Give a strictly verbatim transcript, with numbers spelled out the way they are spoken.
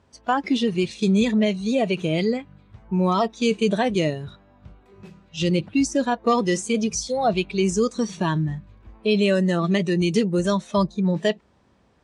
pas que je vais finir ma vie avec elle, moi qui étais dragueur. Je n'ai plus ce rapport de séduction avec les autres femmes. Éléonore m'a donné de beaux enfants qui m'ont appris